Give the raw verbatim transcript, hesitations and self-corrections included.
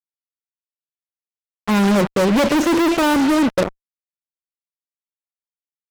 Ah, ok. Yo pensé que estaban juntos.